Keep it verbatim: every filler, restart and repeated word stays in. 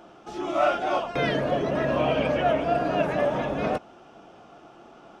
شهداء